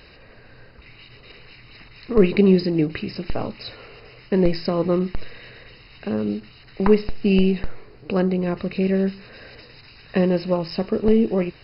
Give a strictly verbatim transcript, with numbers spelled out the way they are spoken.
or you can use a new piece of felt. And they sell them um, with the blending applicator and as well separately, or you